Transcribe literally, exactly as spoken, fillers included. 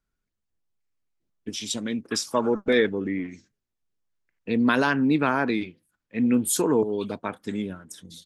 decisamente sfavorevoli e malanni vari, e non solo da parte mia, insomma.